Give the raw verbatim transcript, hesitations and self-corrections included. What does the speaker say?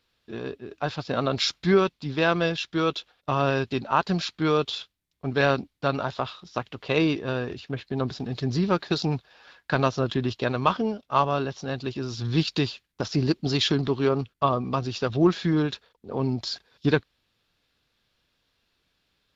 äh, einfach den anderen spürt, die Wärme spürt, äh, den Atem spürt. Und wer dann einfach sagt, okay, äh, ich möchte mich noch ein bisschen intensiver küssen, kann das natürlich gerne machen. Aber letztendlich ist es wichtig, dass die Lippen sich schön berühren, äh, man sich da wohlfühlt und jeder